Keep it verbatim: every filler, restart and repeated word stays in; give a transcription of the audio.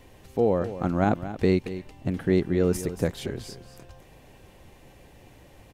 four. Unwrap, bake, and create realistic textures.